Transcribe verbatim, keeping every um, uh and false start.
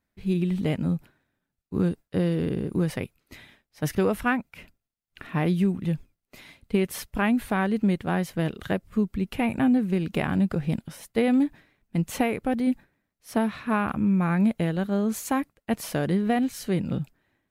hele landet U S A. Så skriver Frank: Hej Julie. Det er et sprængfarligt midtvejsvalg. Republikanerne vil gerne gå hen og stemme, men taber de, så har mange allerede sagt, at så er det valgsvindel.